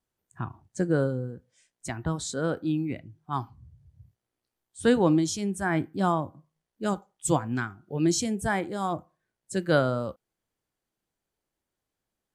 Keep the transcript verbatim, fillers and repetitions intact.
好，这个讲到十二因缘啊，所以我们现在要要转呐、啊，我们现在要这个